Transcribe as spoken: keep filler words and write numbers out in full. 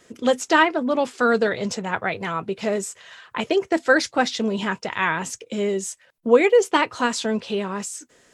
Let's dive a little further into that right now, because I think the first question we have to ask is, where does that classroom chaos